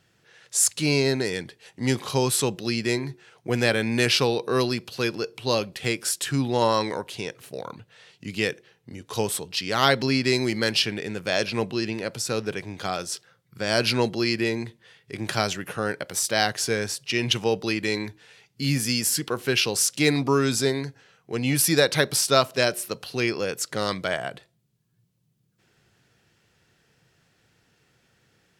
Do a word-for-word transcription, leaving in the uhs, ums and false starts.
skin and mucosal bleeding when that initial early platelet plug takes too long or can't form. You get mucosal G I bleeding. We mentioned in the vaginal bleeding episode that it can cause vaginal bleeding. It can cause recurrent epistaxis, gingival bleeding, easy superficial skin bruising. When you see that type of stuff, that's the platelets gone bad.